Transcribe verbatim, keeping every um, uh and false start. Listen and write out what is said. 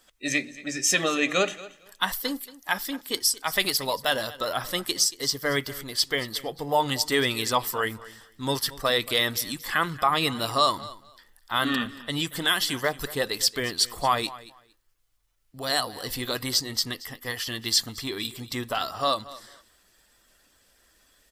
Is it is it similarly good? I think I think it's I think it's a lot better, but I think it's it's a very different experience. What Belong is doing is offering multiplayer games that you can buy in the home, and mm. and you can actually replicate the experience quite well if you've got a decent internet connection and a decent computer. You can do that at home.